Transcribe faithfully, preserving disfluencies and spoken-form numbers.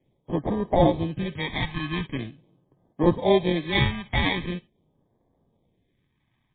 for two thousand people every weekend, with over one thousand